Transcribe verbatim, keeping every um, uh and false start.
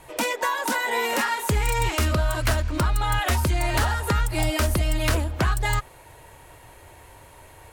И до зари красиво, как мама Россия. В глазах ее синих, правда.